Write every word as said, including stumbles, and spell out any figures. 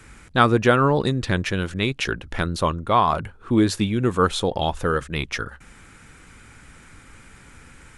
Now the general intention of nature depends on God, who is the universal author of nature.